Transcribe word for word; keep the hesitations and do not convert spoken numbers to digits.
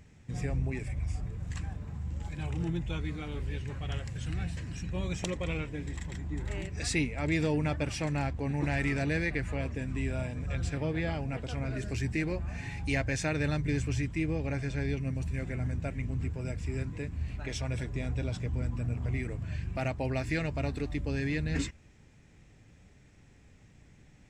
Muy eficaz. ¿En algún momento ha habido riesgo para las personas? Supongo que solo para las del dispositivo, ¿no? Sí, ha habido una persona con una herida leve que fue atendida en, en Segovia, una persona del dispositivo, y a pesar del amplio dispositivo, gracias a Dios no hemos tenido que lamentar ningún tipo de accidente, que son efectivamente las que pueden tener peligro. Para población o para otro tipo de bienes,